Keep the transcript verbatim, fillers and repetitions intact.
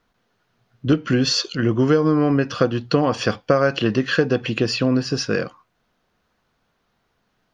De plus, le Gouvernement mettra du temps à faire paraître les décrets d'application nécessaires.